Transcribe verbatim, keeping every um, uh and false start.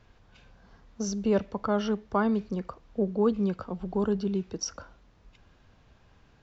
сбер покажи памятник угодник в городе липецк